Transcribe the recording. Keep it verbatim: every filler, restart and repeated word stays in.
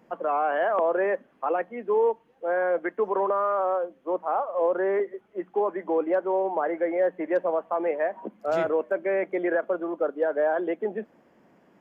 रहा है। और हालांकि जो बिट्टू बरोना जो था और इसको अभी गोलियां जो मारी गई हैं सीरियस अवस्था में है, रोहतक के लिए रेफर जरूर कर दिया गया है। लेकिन जिस